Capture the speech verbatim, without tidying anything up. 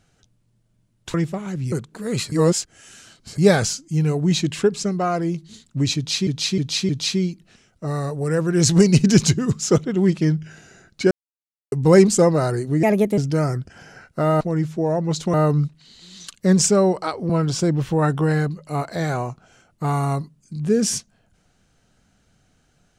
twenty-five years. Good gracious. Yes, you know, we should trip somebody. We should cheat, cheat, cheat, cheat, uh, whatever it is we need to do so that we can just blame somebody. We got to get this done. Uh, twenty-four, almost twenty. Um, and so I wanted to say before I grab uh, Al, um, this